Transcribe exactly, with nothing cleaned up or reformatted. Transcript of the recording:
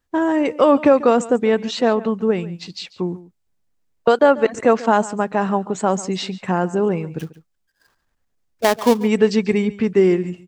Ai, o que eu gosto também é do Sheldon doente. Tipo, toda vez que eu faço macarrão com salsicha em casa, eu lembro. É a comida de gripe dele.